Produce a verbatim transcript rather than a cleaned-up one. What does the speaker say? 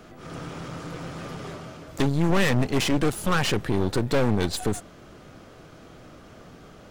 The U N issued a flash appeal to donors for